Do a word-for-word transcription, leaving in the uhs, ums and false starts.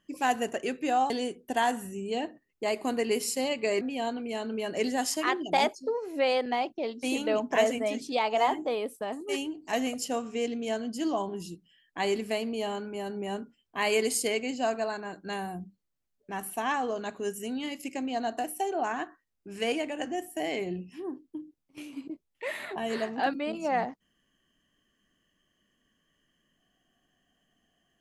que fazia. E o pior, ele trazia, e aí quando ele chega, ele miando, miando, miando. Ele já chega Até miando. tu ver, né, que ele Sim, te deu um presente gente, e agradeça. Sim, a gente ouve ele miando de longe. Aí ele vem miando, miando, miando. Aí ele chega e joga lá na, na, na sala ou na cozinha e fica miando até, sei lá, ver e agradecer ele. Aí ele é muito Amiga,